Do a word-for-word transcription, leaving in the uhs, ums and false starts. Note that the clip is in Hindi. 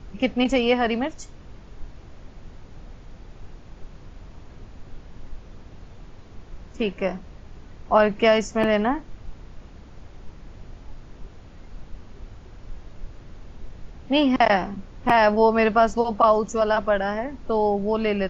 कितनी चाहिए हरी मिर्च? ठीक है। और क्या इसमें लेना है? नहीं है, है वो मेरे पास, वो पाउच वाला पड़ा है तो वो ले लेते